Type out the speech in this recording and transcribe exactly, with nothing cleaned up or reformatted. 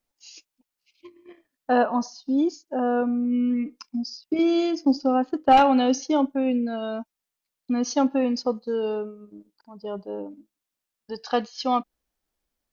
Euh, en Suisse, euh, en Suisse, on sort assez tard. On a aussi un peu une, euh, on a aussi un peu une sorte de, comment dire, de, de tradition